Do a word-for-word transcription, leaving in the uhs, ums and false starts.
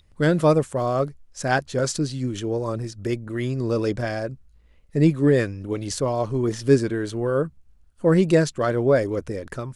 Grandfather Frog sat just as usual on his big green lily pad, and he grinned when he saw who his visitors were, for he guessed right away what they had come